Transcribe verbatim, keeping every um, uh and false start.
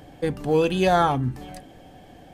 eh, podría